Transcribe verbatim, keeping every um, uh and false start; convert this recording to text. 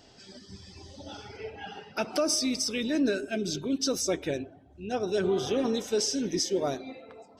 Aṭas i yettɣilen amezgun d taḍsa kan, neɣ d ahuzzu n yifassen d isuɣan.